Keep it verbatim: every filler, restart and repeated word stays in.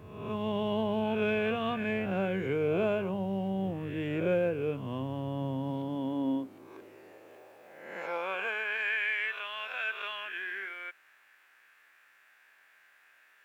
de la ménage allons-y bellement. Je l'ai tant attendu.